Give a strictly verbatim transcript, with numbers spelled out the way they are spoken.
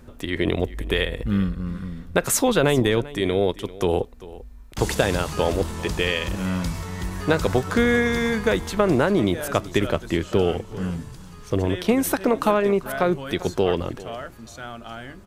っていうふうに思ってて、うんうんうん、なんかそうじゃないんだよっていうのをちょっと解きたいなとは思ってて、うん、なんか僕が一番何に使ってるかっていうと、うん、その検索の代わりに使うっていうことなんです。